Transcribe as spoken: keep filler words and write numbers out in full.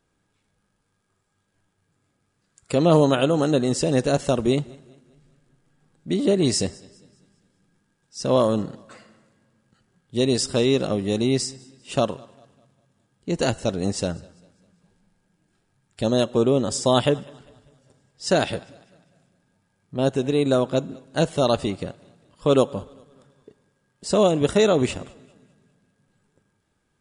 كما هو معلوم أن الإنسان يتأثر به بجليسه، سواء جليس خير أو جليس شر، يتأثر الإنسان، كما يقولون الصاحب ساحب، ما تدري إلا وقد أثر فيك خلقه، سواء بخير أو بشر.